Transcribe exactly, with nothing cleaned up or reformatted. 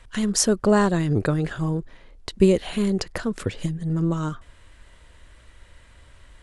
I am so glad I am going home to be at hand to comfort him and Mamma.